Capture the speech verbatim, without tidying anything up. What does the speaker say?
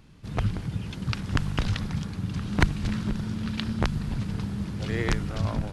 Hare Rama.